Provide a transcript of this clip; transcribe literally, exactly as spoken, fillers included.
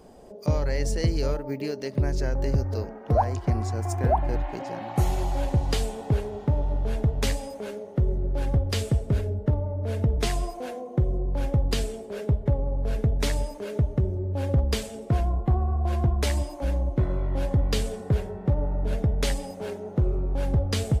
और ऐसे ही और वीडियो देखना चाहते हो तो लाइक एंड सब्सक्राइब करके जाना।